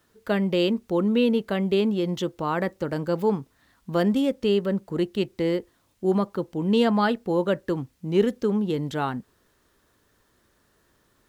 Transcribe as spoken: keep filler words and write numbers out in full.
கண்டேன் பொன்மேனி கண்டேன் என்று பாடத் தொடங்கவும் வந்தியத்தேவன் குறுக்கிட்டு உமக்குப் புண்ணியமாய்ப் போகட்டும் நிறுத்தும் என்றான்.